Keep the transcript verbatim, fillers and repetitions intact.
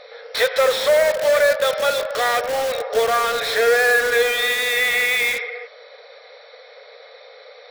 چې تر څو پورې د ملک قانون قرآن شوی نه وي